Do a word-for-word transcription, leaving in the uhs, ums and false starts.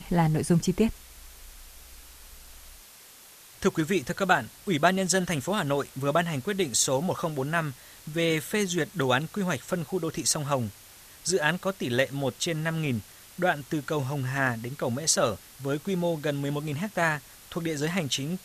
là nội dung chi tiết. Thưa quý vị, thưa các bạn, Ủy ban Nhân dân thành phố Hà Nội vừa ban hành quyết định số một không bốn năm về phê duyệt đồ án quy hoạch phân khu đô thị sông Hồng. Dự án có tỷ lệ một trên năm nghìn, đoạn từ cầu Hồng Hà đến cầu Mễ Sở với quy mô gần mười một nghìn ha thuộc địa giới hành chính